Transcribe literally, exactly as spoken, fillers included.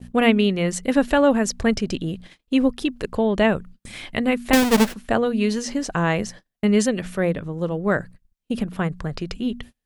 What I mean is, if a fellow has plenty to eat, he will keep the cold out. And I've found that if a fellow uses his eyes and isn't afraid of a little work, he can find plenty to eat.